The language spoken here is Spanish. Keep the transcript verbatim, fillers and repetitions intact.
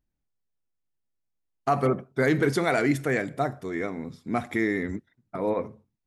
Ah, pero te da impresión a la vista y al tacto, digamos, más que sabor.